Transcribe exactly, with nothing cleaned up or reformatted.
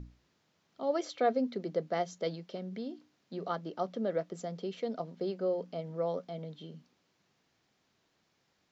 Always striving to be the best that you can be, you are the ultimate representation of vigor and raw energy.